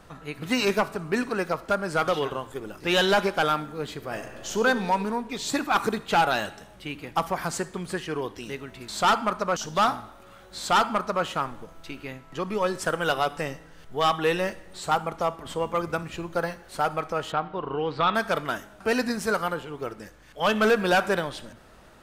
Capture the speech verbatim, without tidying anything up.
एक जी एक हफ्ते, बिल्कुल एक हफ्ता, मैं ज्यादा बोल रहा हूँ किबला। तो ये अल्लाह के कलाम का शिफा है। सूरह मोमिनून की सिर्फ आखिरी चार आयत है, ठीक है। अफ हसिबतुम से शुरू होती है, बिल्कुल ठीक। सात मरतबा सुबह, सात मरतबा शाम को, ठीक है। जो भी ऑयल सर में लगाते हैं वो आप ले लें, सात मरतबा सुबह पढ़ के दम शुरू करें, सात मरतबा शाम को, रोजाना करना है। पहले दिन से लगाना शुरू कर दें, ऑयल मतलब मिलाते रहें उसमें।